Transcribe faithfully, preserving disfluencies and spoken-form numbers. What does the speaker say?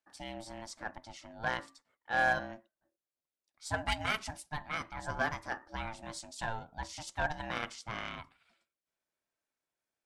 teams in this competition left. Um, some big matchups, but Matt, there's a lot of top players missing, so let's just go to the match that